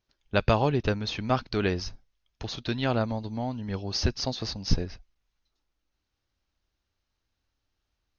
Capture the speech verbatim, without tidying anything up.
La parole est à Monsieur Marc Dolez, pour soutenir l'amendement numéro sept cent soixante-seize.